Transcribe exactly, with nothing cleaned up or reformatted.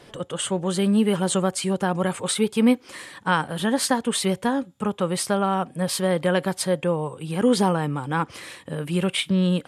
od osvobození vyhlazovacího tábora v Osvětimi a řada států světa proto vyslala své delegace do Jeruzaléma na výroční